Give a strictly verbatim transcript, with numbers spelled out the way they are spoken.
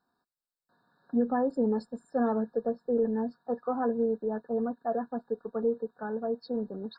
Juba esimestest sõnavõttudest ilmnes, et kohalviibijad ei mõtle rahvastikupoliitika all vaid sündimuste